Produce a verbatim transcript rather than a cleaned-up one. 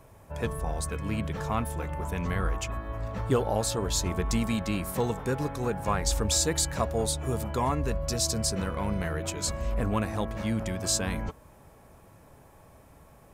pitfalls that lead to conflict within marriage. You'll also receive a D V D full of biblical advice from six couples who have gone the distance in their own marriages and want to help you do the same.